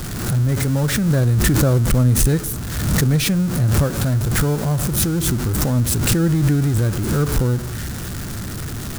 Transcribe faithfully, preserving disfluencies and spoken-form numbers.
I make a motion that in two thousand twenty-six, commission and part-time patrol officers who perform security duties at the airport